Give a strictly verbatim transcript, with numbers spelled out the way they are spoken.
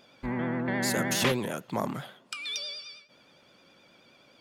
Сообщение от мамы.